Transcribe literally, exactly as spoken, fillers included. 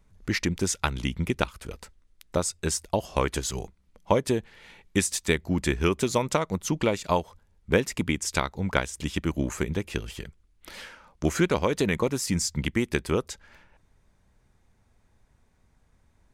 bestimmtes Anliegen gedacht wird. Das ist auch heute so. Heute ist der Gute-Hirte-Sonntag und zugleich auch Weltgebetstag um geistliche Berufe in der Kirche. Wofür da heute in den Gottesdiensten gebetet wird,